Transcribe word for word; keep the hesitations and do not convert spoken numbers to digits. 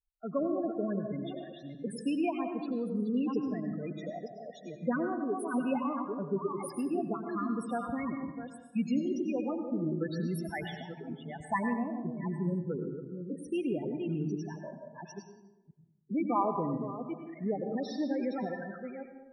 Are going on a foreign adventure? Expedia has the tools you need to plan a great trip. Download the Expedia app or visit expedia dot com to start planning. You do need to be a one-team member to use price tracking. Signing up becomes an improved. Expedia, you need to travel. We've all been. You have a question about your credit card?